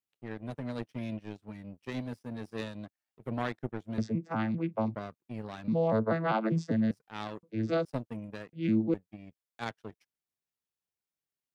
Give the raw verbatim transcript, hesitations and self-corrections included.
here. Nothing really changes when Jameson is in. If Amari Cooper's missing time, we bump up Eli Moore. But Robinson is out. Is that something that you would be actually